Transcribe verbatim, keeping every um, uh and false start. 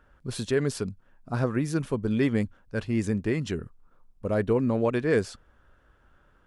Mister Jameson, I have reason for believing that he is in danger, but I don't know what it is.